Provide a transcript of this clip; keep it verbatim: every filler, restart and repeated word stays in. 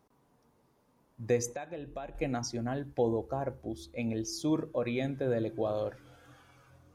Destaca el Parque nacional Podocarpus en el sur oriente del Ecuador.